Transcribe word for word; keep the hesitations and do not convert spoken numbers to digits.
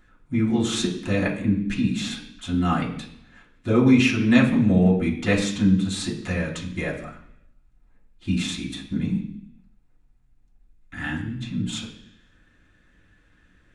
We will sit there in peace tonight, though we shall never more be destined to sit there together. He seated me, and himself.